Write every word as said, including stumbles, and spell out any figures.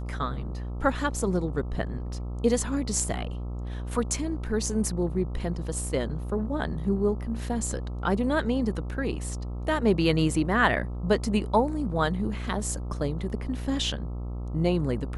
kind, perhaps a little repentant. It is hard to say. For ten persons will repent of a sin for one who will confess it. I do not mean to the priest. That may be an easy matter, but to the only one who has a claim to the confession, namely the